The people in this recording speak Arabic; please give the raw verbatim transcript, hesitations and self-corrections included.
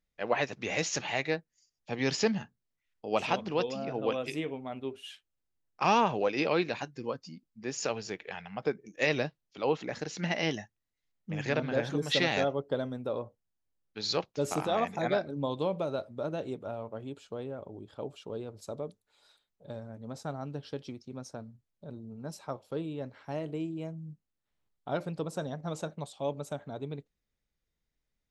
واحد بيحس بحاجه فبيرسمها. هو بس لحد هو هو دلوقتي هو هو ال- زيرو ما عندوش. اه هو الاي اي لحد دلوقتي لسه، او الذكاء يعني عامه الاله في الاول في الاخر اسمها اله من مم، ما غير من عندهاش غير لسه مشاعر. مشاعر والكلام من ده، اه. بالظبط، بس تعرف فيعني حاجة، انا. الموضوع بدأ بدأ يبقى رهيب شوية أو يخوف شوية بسبب، آه، يعني مثلا عندك شات جي بي تي مثلا. الناس حرفيا حاليا، عارف انت مثلا، يعني احنا مثلا احنا اصحاب مثلا، احنا قاعدين